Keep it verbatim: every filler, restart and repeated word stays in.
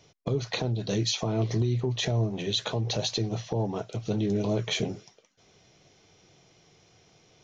Both candidates filed legal challenges contesting the format of the new election.